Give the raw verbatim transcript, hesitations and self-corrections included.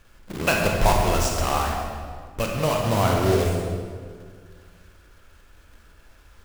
Let the populace die, but not my war.